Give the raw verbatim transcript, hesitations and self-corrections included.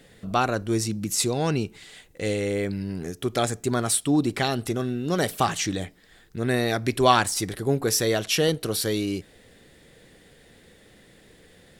barra due esibizioni, e tutta la settimana studi, canti, non, non è facile, non è abituarsi, perché comunque sei al centro, sei